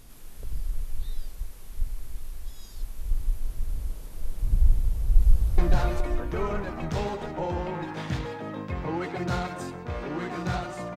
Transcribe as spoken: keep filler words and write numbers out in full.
Dance, we're doing it from pole to pole. We can dance, we can dance,